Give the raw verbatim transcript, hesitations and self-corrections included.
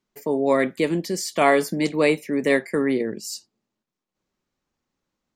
award given to stars midway through their careers.